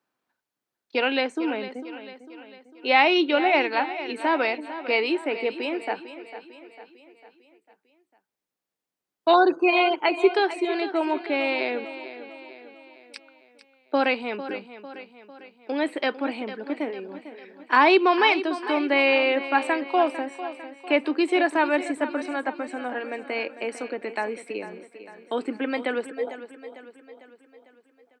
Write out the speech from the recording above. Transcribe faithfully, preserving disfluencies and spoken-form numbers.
Quiero leer su mente. Y ahí yo leerla y saber qué dice, qué piensa. Porque hay situaciones como que, por ejemplo, un es- eh, por ejemplo, ¿qué te digo? Hay momentos donde pasan cosas que tú quisieras saber si esa persona está pensando realmente eso que te está diciendo o simplemente lo está